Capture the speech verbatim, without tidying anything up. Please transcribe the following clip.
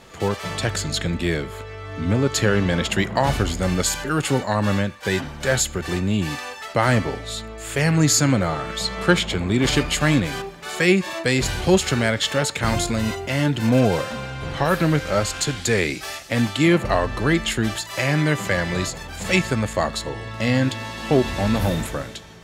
support Texans can give. Military Ministry offers them the spiritual armament they desperately need: Bibles, family seminars, Christian leadership training, faith-based post-traumatic stress counseling, and more. Partner with us today and give our great troops and their families faith in the foxhole and hope on the home front.